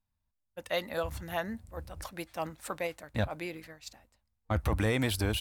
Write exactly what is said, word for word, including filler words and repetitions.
Met één euro van hen wordt dat gebied dan verbeterd ja. qua biodiversiteit. Maar het probleem is dus